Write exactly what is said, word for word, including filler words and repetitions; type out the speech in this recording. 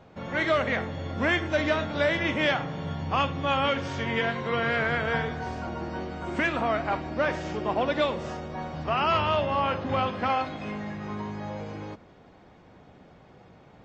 Bring her here. Bring the young lady here. Have mercy and grace. Fill her afresh with the Holy Ghost. Thou art welcome.